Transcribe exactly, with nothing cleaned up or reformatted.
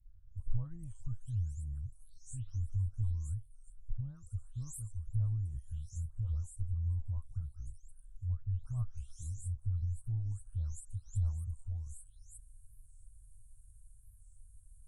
Acquiring equilibrium, secret and theory, plan a state of retaliation and set out for the Mohawk country, working cautiously and sending forward scouts to scour the forest.